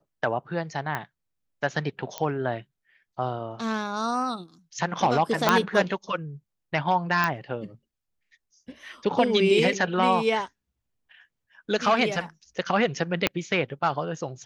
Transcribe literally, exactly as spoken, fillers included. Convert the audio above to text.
แต่ว่าเพื่อนฉันอ่ะจะสนิททุกคนเลยเอออ๋อฉันขอลก็แบบคืออกกันบ้านเพื่อสนิทหมดนทุกคนในห้องได้อะเธอทุกคอุ้ยนยินดีให้ฉันลดีอกอ่ะหรือดีเขาเห็นฉันอ่ะเขาเห็นฉันเป็นเด็กพิเศษหรือเปล่าเขาเลยสง